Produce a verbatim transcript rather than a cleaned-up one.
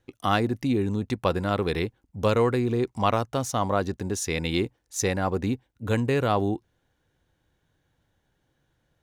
ആയിരത്തി എഴുന്നൂറ്റി പതിനാറ് വരെ ബറോഡയിലെ മറാത്ത സാമ്രാജ്യത്തിന്റെ സേനയെ സേനാപതി ഖണ്ഡേറാവു